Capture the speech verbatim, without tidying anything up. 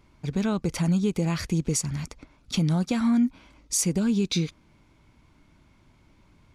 ضربه را به تنه درختی بزند که ناگهان صدای جیغ